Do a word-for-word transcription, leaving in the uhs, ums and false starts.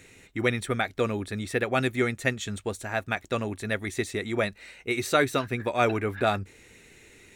you went into a McDonald's and you said that one of your intentions was to have McDonald's in every city that you went. It is so something that I would have done.